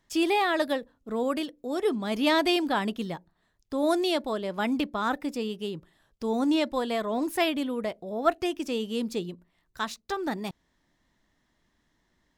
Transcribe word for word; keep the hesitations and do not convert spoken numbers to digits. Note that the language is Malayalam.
ചില ആളുകൾ റോഡിൽ ഒരു മര്യാദയും കാണിക്കില്ല, തോന്നിയ പോലെ വണ്ടി പാർക്ക് ചെയ്യുകയും തോന്നിയ പോലെ റോങ് സൈഡിലൂടെ ഓവർടേക്ക് ചെയ്യുകയും ചെയ്യും. കഷ്ടം തന്നെ.